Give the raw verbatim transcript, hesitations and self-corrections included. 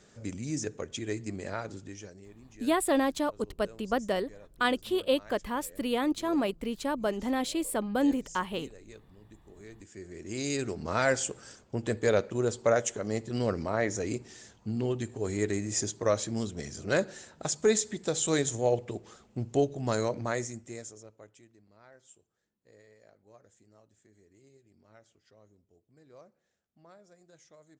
या सणाच्या उत्पत्तीबद्दल आणखी एक कथा स्त्रियांच्या मैत्रीच्या बंधनाशी संबंधित आहे. de fevereiro, março, com temperaturas praticamente normais aí no decorrer aí desses próximos meses, né? As precipitações voltam um pouco maior, mais intensas a partir de março, é, agora final de fevereiro, em março chove um pouco melhor, mas ainda chove